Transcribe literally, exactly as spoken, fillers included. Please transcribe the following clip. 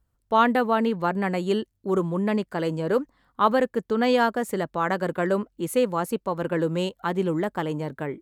பாண்டவானி வர்ணனையில் ஒரு முன்னணிக் கலைஞரும், அவருக்குத் துணையாக சில பாடகர்களும், இசை வாசிப்பவர்களுமே அதிலுள்ள கலைஞர்கள்.